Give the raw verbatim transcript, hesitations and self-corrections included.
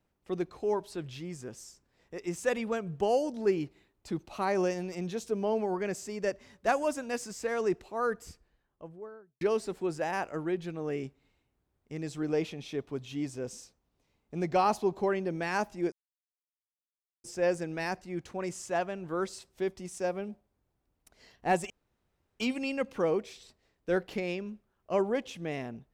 for the corpse of Jesus. It said he went boldly to Pilate. And in just a moment, we're going to see that that wasn't necessarily part of where Joseph was at originally in his relationship with Jesus. In the gospel according to Matthew, it says in Matthew twenty-seven, verse fifty-seven, as evening approached, there came a rich man